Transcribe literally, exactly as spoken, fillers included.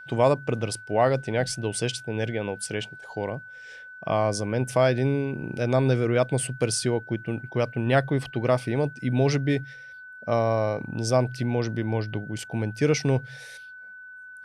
това да предразполагате и някакси да усещате енергия на отсрещните хора. А, за мен това е един, една невероятна суперсила, която, която някои фотографии имат и може би, а, не знам, ти може би може да го изкоментираш, но